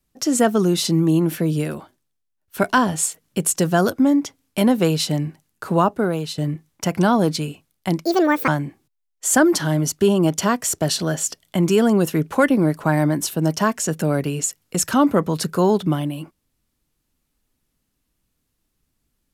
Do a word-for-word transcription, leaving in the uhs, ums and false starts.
What does evolution mean for you? For us, it's development, innovation, cooperation, technology, and even more fun. Sometimes being a tax specialist and dealing with reporting requirements from the tax authorities is comparable to gold mining.